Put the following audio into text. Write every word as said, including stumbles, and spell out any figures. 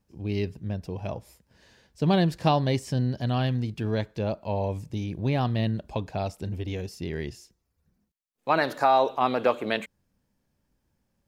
with mental health. So my name's Carl Mason, and I am the director of the We Are Men podcast and video series. My name's Carl. I'm a documentary.